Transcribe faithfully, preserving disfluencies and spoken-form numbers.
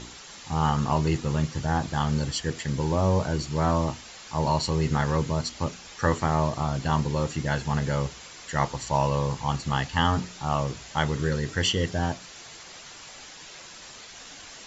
Um, I'll leave the link to that down in the description below as well. I'll also leave my Roblox profile uh, down below if you guys want to go drop a follow onto my account. I'll, I would really appreciate that.